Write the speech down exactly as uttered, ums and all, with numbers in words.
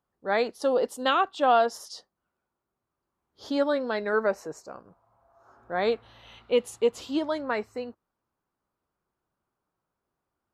right? So it's not just healing my nervous system, right? It's, it's healing my thinking.